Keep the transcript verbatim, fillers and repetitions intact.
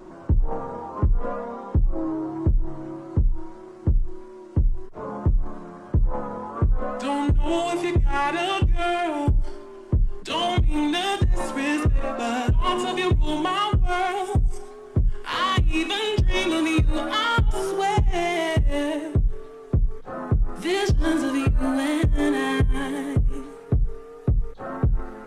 Don't know if you got a girl, don't mean to disrespect, but thoughts of you rule my world. I even dream of you, I swear. Visions of you and I.